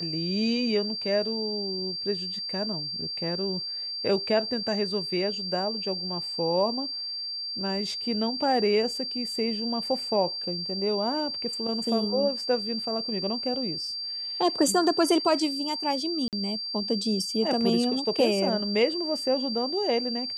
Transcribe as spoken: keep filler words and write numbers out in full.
ali e eu não quero prejudicar, não. Eu quero, eu quero tentar resolver, ajudá-lo de alguma forma, mas que não pareça que seja uma fofoca, entendeu? Ah, porque fulano falou, Sim. você está vindo falar comigo. Eu não quero isso. É, porque senão depois ele pode vir atrás de mim, né? Por conta disso. E eu É por isso também que eu eu não estou quero. pensando, mesmo você ajudando ele, né? Que